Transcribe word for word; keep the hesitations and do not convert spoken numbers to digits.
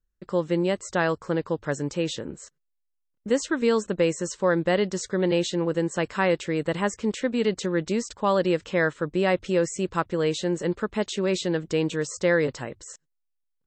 vignette-style clinical presentations. This reveals the basis for embedded discrimination within psychiatry that has contributed to reduced quality of care for B I P O C populations and perpetuation of dangerous stereotypes.